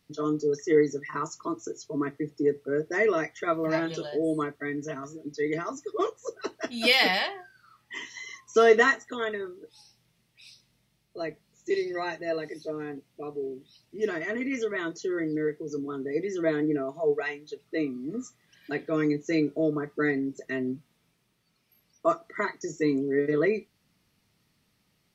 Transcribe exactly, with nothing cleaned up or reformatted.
John do a series of house concerts for my fiftieth birthday, like travel around Fabulous. to all my friends' houses and do house concerts. Yeah. So that's kind of like sitting right there like a giant bubble, you know, and it is around touring Miracles in Wonder. It is around, you know, a whole range of things, like going and seeing all my friends and uh, practicing really